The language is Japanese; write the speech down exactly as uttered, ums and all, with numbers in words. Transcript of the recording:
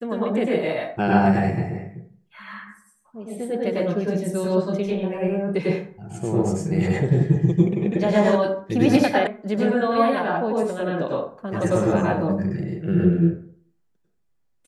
つも見てて、はい。すべての供述をそっちに投げるって。そうですね。じゃあ、でも、厳しかった。自分の親がコーチとなると、監督となると。